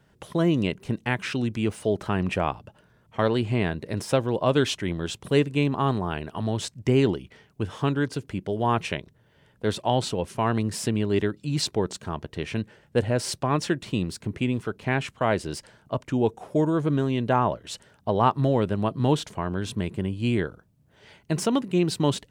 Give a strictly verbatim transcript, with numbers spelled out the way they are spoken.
playing it can actually be a full-time job. Harley Hand and several other streamers play the game online almost daily, with hundreds of people watching. There's also a farming simulator esports competition that has sponsored teams competing for cash prizes up to a quarter of a million dollars, a lot more than what most farmers make in a year. And some of the game's most